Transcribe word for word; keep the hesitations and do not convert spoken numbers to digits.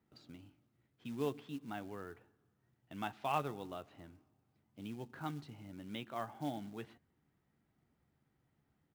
me. He will keep my word, and my Father will love him, and he will come to him and make our home with him.